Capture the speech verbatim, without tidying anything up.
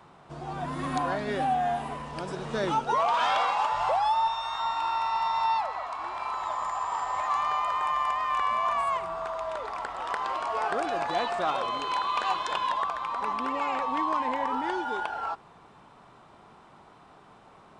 Right here, under the table. We're in the deck side. We want to, we want to hear the music.